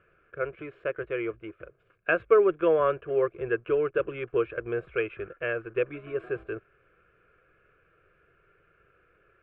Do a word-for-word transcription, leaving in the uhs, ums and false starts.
country's Secretary of Defense. Esper would go on to work in the George W. Bush administration as the Deputy Assistant